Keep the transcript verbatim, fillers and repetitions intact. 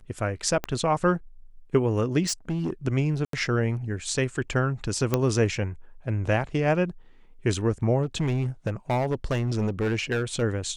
If I accept his offer, it will at least be the means of assuring your safe return to civilization, and that," he added, "is worth more to me than all the planes in the British Air Service."